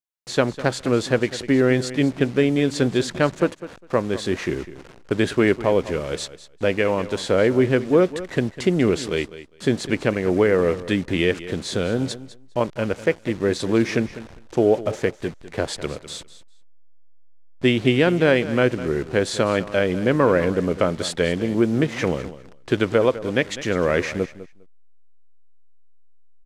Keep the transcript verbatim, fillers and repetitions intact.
Some customers have experienced inconvenience and discomfort from this issue. For this we apologise. They go on to say, we have worked continuously since becoming aware of D P F concerns on an effective resolution for affected customers. The Hyundai Motor Group has signed a Memorandum of Understanding with Michelin to develop the next generation of